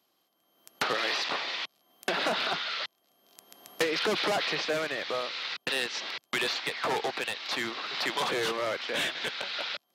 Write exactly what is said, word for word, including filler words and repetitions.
Christ. It's good practice though, isn't it? But it is. We just get caught up in it too too much. Too much, yeah.